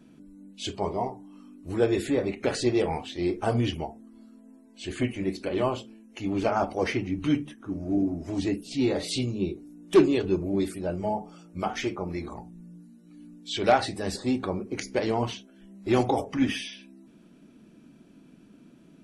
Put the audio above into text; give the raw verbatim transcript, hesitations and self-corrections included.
Cependant, vous l'avez fait avec persévérance et amusement. Ce fut une expérience qui vous a rapproché du but que vous vous étiez assigné, tenir debout et finalement marcher comme les grands. Cela s'est inscrit comme expérience et encore plus